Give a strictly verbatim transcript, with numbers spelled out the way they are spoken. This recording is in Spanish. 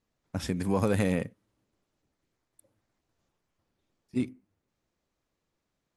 Así tipo de... Sí,